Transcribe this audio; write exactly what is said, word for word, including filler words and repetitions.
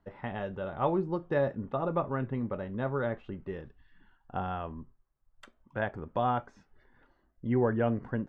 I had that I always looked at and thought about renting, but I never actually did. Um, back of the box, You Are Young Prince